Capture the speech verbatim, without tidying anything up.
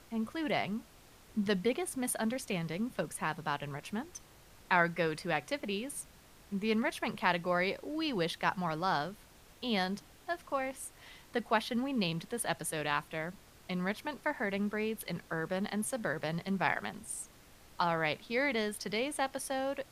including the biggest misunderstanding folks have about enrichment, our go-to activities, the enrichment category we wish got more love, and, of course, the question we named this episode after, enrichment for herding breeds in urban and suburban environments. All right, here it is, today's episode,